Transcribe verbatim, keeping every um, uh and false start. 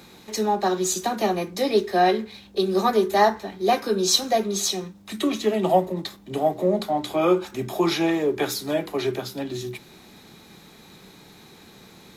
par le site internet de l'école et une grande étape, la commission d'admission. Plutôt, je dirais, une rencontre. Une rencontre entre des projets personnels, projets personnels des étudiants.